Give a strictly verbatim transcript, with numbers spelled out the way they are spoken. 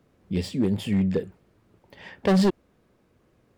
也是源自于冷。但是